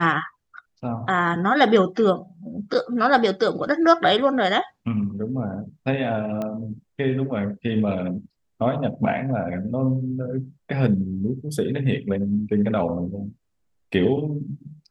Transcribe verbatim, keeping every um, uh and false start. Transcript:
À, Sao? à nó là biểu tượng, tượng nó là biểu tượng của đất nước đấy luôn rồi đấy. Ừ, đúng rồi. Thấy à, khi đúng rồi, khi mà nói Nhật Bản là nó, nó cái hình núi Phú Sĩ nó hiện lên trên cái đầu mình luôn. Kiểu